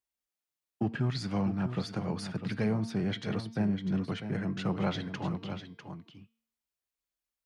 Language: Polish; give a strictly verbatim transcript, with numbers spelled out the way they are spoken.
Upiór zwolna prostował swe drgające jeszcze rozpędnym pośpiechem przeobrażeń członki.